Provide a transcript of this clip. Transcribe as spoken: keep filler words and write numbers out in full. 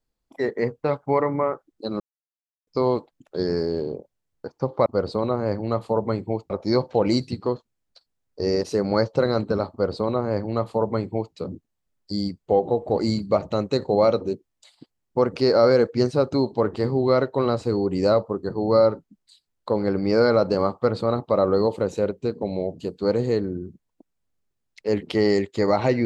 que esta forma en esto, eh, estos para personas es una forma injusta. Partidos políticos eh, se muestran ante las personas es una forma injusta y poco co- y bastante cobarde. Porque, a ver, piensa tú, ¿por qué jugar con la seguridad? ¿Por qué jugar con el miedo de las demás personas para luego ofrecerte como que tú eres el, el que, el que vas a ayudar?